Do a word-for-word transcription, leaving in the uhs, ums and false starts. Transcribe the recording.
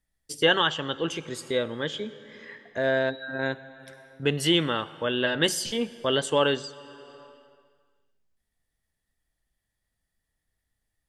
كريستيانو عشان ما تقولش كريستيانو، ماشي. آه آه، بنزيما ولا ميسي ولا سواريز؟